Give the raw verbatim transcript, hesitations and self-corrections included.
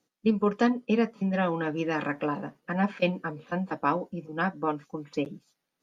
L'important era tindre una vida arreglada, anar fent amb santa pau i donar bons consells.